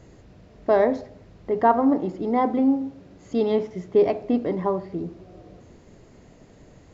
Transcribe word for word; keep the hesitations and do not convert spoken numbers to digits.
First, the government is enabling seniors to stay active and healthy.